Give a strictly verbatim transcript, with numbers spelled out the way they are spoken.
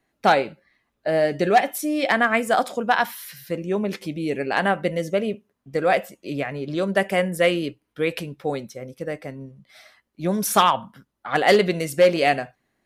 طيب دلوقتي انا عايزه ادخل بقى في اليوم الكبير اللي انا بالنسبه لي دلوقتي، يعني اليوم ده كان زي breaking point، يعني كده كان يوم صعب على الاقل بالنسبه لي انا.